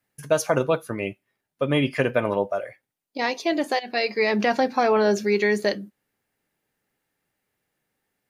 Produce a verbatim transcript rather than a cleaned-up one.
the best part of the book for me, but maybe could have been a little better. Yeah, I can't decide if I agree. I'm definitely probably one of those readers that